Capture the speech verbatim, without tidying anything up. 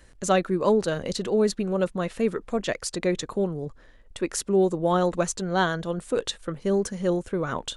As I grew older, it had always been one of my favourite projects to go to Cornwall, to explore the wild western land on foot from hill to hill throughout.